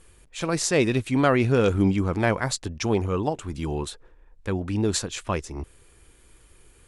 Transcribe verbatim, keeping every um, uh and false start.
Shall I say that if you marry her whom you have now asked to join her lot with yours, there will be no such fighting?"